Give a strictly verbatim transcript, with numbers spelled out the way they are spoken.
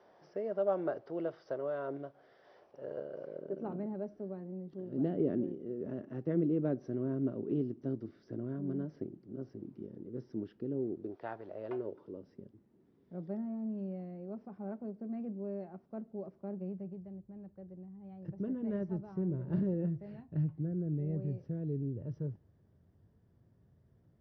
بس هي طبعا مقتولة في ثانوية عامة. تطلع منها بس وبعدين نشوف. لا يعني هتعمل ايه بعد ثانوية عامة او ايه اللي بتاخده في ثانوية عامة؟ nothing nothing يعني، بس مشكلة وبنكعبل عيالنا وخلاص يعني. ربنا يعني يوفق حضراتكم يا دكتور ماجد، وافكاركم افكار جيده جدا، نتمنى بجد انها يعني بس اتمنى انها تتسمع اتمنى ان هي تتسمع. للاسف